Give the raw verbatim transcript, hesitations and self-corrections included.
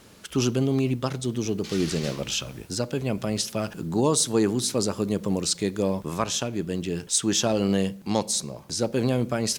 którzy będą mieli bardzo dużo do powiedzenia w Warszawie. Zapewniam Państwa, głos województwa zachodniopomorskiego w Warszawie będzie słyszalny mocno. Zapewniamy Państwa,